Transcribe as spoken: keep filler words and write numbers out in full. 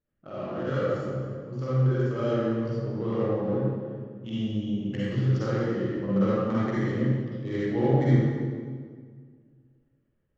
Ah, acá justamente estaba viendo hace poco Dragon Ball y me puse a pensar de que cuando era más pequeño eh, jugaba un videojuego